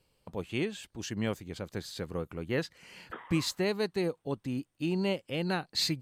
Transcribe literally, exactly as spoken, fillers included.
αποχής που σημειώθηκε σε αυτές τις ευρωεκλογές, πιστεύετε ότι είναι ένα συγκεκριμένο